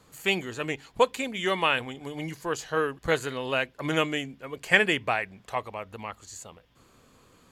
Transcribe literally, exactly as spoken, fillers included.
fingers. I mean, what came to your mind when, when you first heard President-elect, I mean, I mean, candidate Biden talk about a democracy summit?